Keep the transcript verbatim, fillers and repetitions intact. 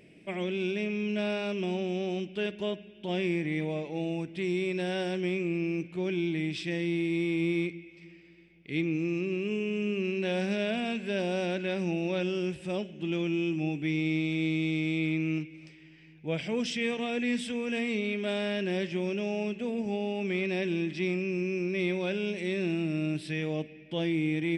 علمنا منطق الطير وأوتينا من كل شيء إن هذا لهو الفضل المبين وحشر لسليمان جنوده من الجن والإنس والطير